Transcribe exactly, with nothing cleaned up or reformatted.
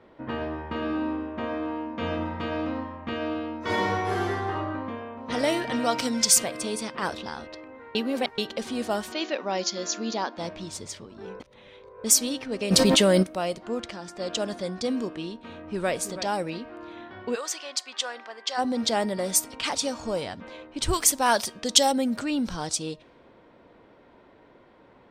Hello and welcome to Spectator Out Loud. We make a few of our favourite writers read out their pieces for you. This week we're going to be joined by the broadcaster Jonathan Dimbleby, who writes The Diary. We're also going to be joined by the German journalist Katja Hoyer, who talks about the German Green Party.